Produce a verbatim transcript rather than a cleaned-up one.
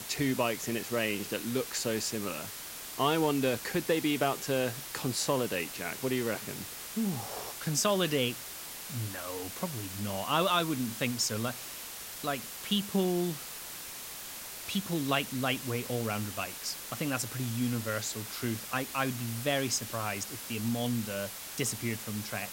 two bikes in its range that look so similar. I wonder, could they be about to consolidate, Jack? What do you reckon? Ooh, consolidate? No, probably not. I, I wouldn't think so. Like, like people, people like lightweight all-rounder bikes. I think that's a pretty universal truth. I, I would be very surprised if the Emonda disappeared from Trek